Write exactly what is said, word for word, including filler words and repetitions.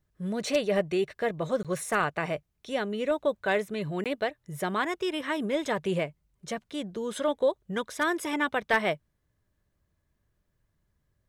मुझे यह देख कर बहुत गुस्सा आता है कि अमीरों को कर्ज में होने पर ज़मानती रिहाई मिल जाती है, जबकि दूसरों को नुकसान सहना पड़ता है।